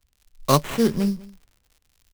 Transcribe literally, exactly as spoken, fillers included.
Opfedning